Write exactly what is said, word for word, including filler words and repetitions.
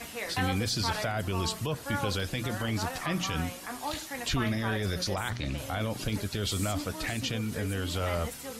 I mean, this is a fabulous book because I think it brings attention to an area that's lacking. I don't think that there's enough attention and there's a